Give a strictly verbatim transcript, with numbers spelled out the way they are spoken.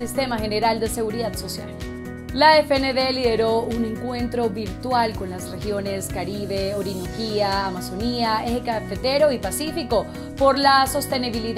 Sistema General de Seguridad Social. La F N D lideró un encuentro virtual con las regiones Caribe, Orinoquía, Amazonía, Eje Cafetero y Pacífico por la sostenibilidad